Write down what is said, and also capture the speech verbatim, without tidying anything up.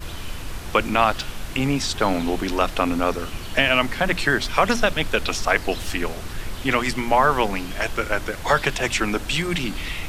but not any stone will be left on another. And I'm kind of curious, how does that make that disciple feel? You know, he's marveling at the at the architecture and the beauty,